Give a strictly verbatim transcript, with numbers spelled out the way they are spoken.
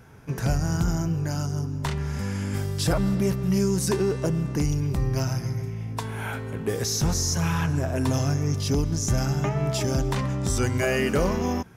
Tháng năm chẳng biết níu giữ ân tình Ngài, để xót xa lẻ loi chốn gian chân. Rồi ngày đó